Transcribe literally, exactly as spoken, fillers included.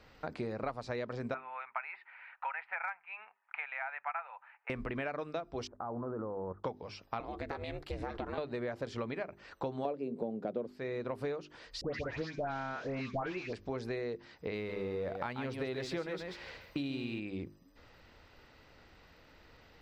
que Rafa se haya presentado en París con este ranking que le ha deparado en primera ronda pues a uno de los cocos, algo que también quizá el torneo debe hacérselo mirar, como alguien con catorce trofeos se presenta en París después de eh, años, años de lesiones, de lesiones y